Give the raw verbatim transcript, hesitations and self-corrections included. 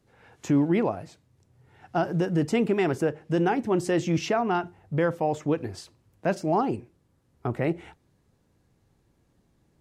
to realize. Uh, the, the Ten Commandments, the, the ninth one says, you shall not bear false witness. That's lying, okay?